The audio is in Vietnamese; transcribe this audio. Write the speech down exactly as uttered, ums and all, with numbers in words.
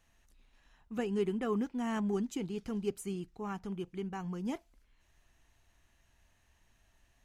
Vậy người đứng đầu nước Nga muốn truyền đi thông điệp gì qua thông điệp liên bang mới nhất?